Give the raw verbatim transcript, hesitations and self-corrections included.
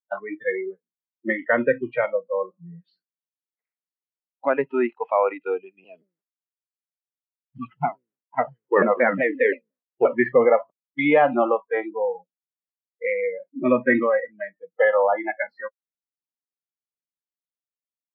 algo increíble. Me encanta escucharlo todos los días. ¿Cuál es tu disco favorito de Luis Miguel? Bueno, realmente la discografía no lo tengo, eh, no lo tengo en mente, pero hay una canción